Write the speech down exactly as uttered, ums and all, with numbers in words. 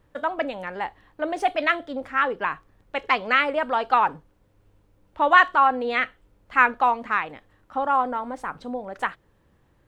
จะต้องเป็นอย่างนั้นแหละแล้วไม่ใช่ไปนั่งกินข้าวอีกล่ะไปแต่งหน้าให้เรียบร้อยก่อนเพราะว่าตอนนี้ทางกองถ่ายเนี่ยเขารอน้องมาสามชั่วโมงแล้วจ้ะ